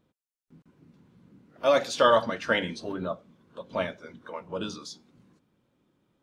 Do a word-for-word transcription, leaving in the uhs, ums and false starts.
I like to start off my trainings holding up a plant and going, what is this?